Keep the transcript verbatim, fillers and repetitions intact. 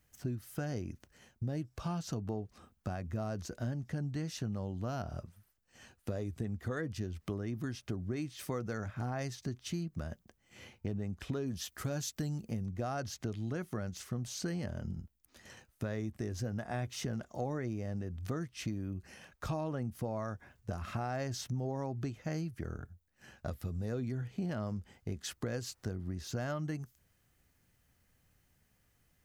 through faith, made possible by God's unconditional love. Faith encourages believers to reach for their highest achievement. It includes trusting in God's deliverance from sin. Faith is an action-oriented virtue calling for the highest moral behavior. A familiar hymn expressed the resounding